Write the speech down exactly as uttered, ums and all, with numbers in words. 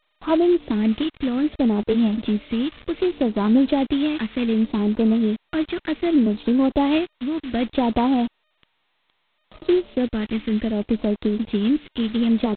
हम इंसान के क्लोन्स बनाते हैं जिससे उसे सजा मिल जाती है, असल इंसान को नहीं, और जो असल मुजरिम होता है वो बच जाता है। इस सब बातें सुनकर ऑफिसर के जेम्स एटीएम जाते